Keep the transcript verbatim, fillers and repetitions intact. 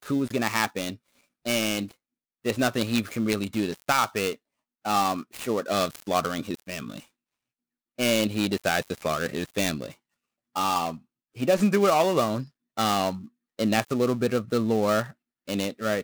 coup is going to happen, and there's nothing he can really do to stop it, um, short of slaughtering his family. And he decides to slaughter his family. Um, he doesn't do it all alone, um, and that's a little bit of the lore in it, right?